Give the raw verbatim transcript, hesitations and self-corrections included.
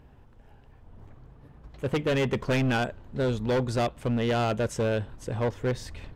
I think they need to clean that those logs up from the yard. That's a it's a health risk.